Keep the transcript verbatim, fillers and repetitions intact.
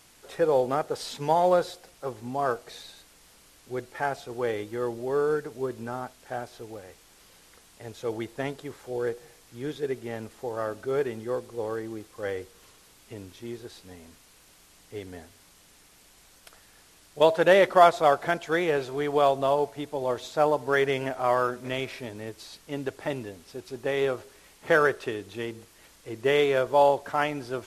tittle, not the smallest of marks would pass away. Your word would not pass away. And so we thank you for it. Use it again for our good and your glory, we pray. In Jesus' name, amen. Well, today across our country, as we well know, people are celebrating our nation, its independence. It's a day of heritage, a, a day of all kinds of